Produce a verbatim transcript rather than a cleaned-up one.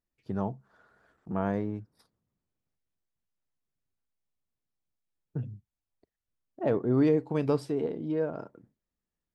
que não. Mas, é, eu eu ia recomendar você ia